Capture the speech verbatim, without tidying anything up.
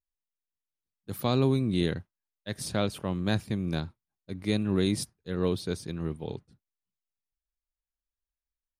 The following year, exiles from Methymna again raised Eroses in revolt.